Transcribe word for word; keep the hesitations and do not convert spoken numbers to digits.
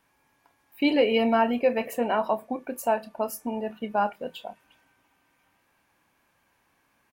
Viele Ehemalige wechseln auch auf gut bezahlte Posten in der Privatwirtschaft.